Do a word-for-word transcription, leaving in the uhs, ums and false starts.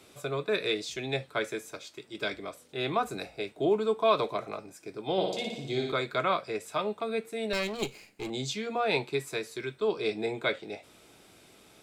ますので、一緒にね、解説させていただきます。えー、まずね、ゴールドカードからなんですけども、新規入会からさんかげつ以内ににじゅうまんえん決済すると、年会費ね、